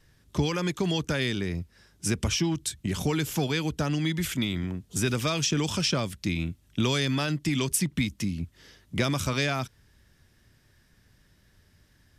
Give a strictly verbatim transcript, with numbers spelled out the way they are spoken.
כל המקומות האלה, זה פשוט יכול לפורר אותנו מבפנים. זה דבר שלא חשבתי, לא האמנתי, לא ציפיתי. גם אחרי ה...